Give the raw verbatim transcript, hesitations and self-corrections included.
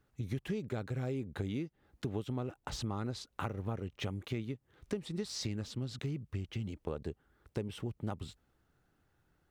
یُتھُے گگرایہ گٔیہِ تہٕ وُزملہٕ اسمانس ارٕ ورٕ چمكییہِ ، تٔمۍ سٕندِس سینس منز گٔیہِ بے چینی پٲدٕ ، تٔمِس ووتھ نبض ۔